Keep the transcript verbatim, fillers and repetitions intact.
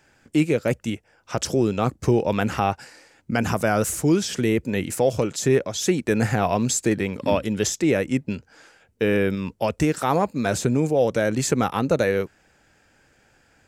ikke rigtig har troet nok på, og man har, man har været fodslæbende i forhold til at se denne her omstilling mm. og investere i den. Øhm, og det rammer dem altså nu, hvor der ligesom er andre, der